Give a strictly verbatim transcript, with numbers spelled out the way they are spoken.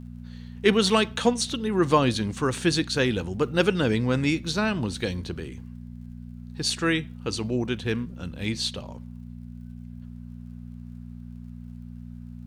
It was like constantly revising for a physics A-level but never knowing when the exam was going to be. History has awarded him an A star.